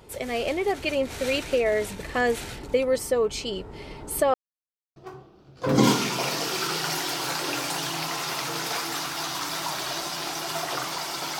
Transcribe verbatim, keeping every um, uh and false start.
And I ended up getting three pairs because they were so cheap. So